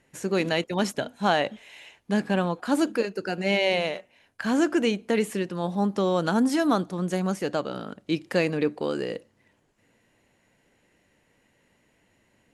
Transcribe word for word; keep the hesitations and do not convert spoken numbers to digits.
すごい泣いてました。はい。だからもう家族とかね、家族で行ったりするともう本当何十万飛んじゃいますよ、多分。一回の旅行で。